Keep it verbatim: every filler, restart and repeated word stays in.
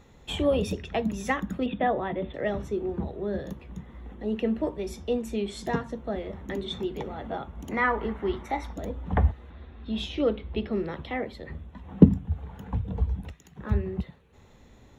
Sure, it's exactly spelled like this or else it will not work. And you can put this into starter player and just leave it like that. Now if we test play, you should become that character. And